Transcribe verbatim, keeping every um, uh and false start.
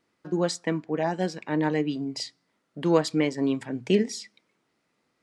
Dues temporades en alevins, dues més en infantils